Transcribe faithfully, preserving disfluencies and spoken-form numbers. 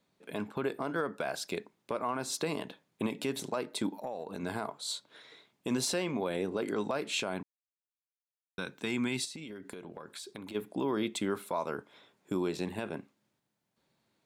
and put it under a basket, but on a stand, and it gives light to all in the house. In the same way, let your light shine, that they may see your good works and give glory to your Father who is in heaven.